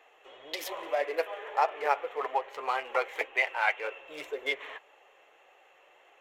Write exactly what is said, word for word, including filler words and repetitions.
Divide enough आप यहाँ पे थोड़ा बहुत सामान रख सकते हैं, आठ और तीस।